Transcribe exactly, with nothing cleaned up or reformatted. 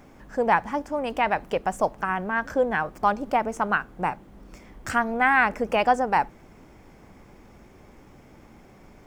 คือแบบถ้าช่วงนี้แกแบบเก็บประสบการณ์มากขึ้นนะตอนที่แกไปสมัครแบบครั้งหน้าคือแกก็จะแบบ